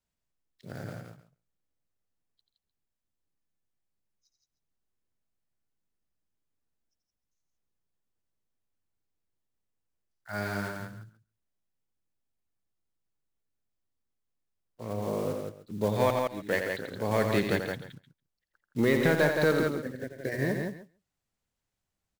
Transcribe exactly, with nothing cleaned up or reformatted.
Uh, हाँ, और बहुत डीप एक्टर, बहुत डीप एक्टर, मेथड एक्टर कह सकते हैं।